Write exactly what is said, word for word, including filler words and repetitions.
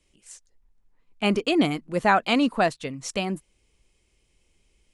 And in it, without any question, stands